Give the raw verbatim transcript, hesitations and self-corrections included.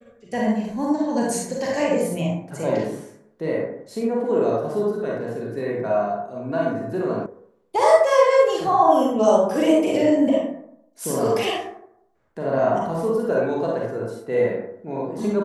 ただ日本の方がずっと高いですね、高いです。で、シンガポールは仮想通貨に対する税がないんです。ゼロなんです。だから日本は遅れてるんだ。そうなんです。だから仮想通貨で儲かった人たちって、もうシンガ